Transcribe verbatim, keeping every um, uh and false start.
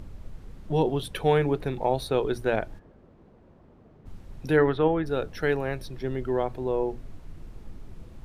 what was toying with him also is that there was always a Trey Lance and Jimmy Garoppolo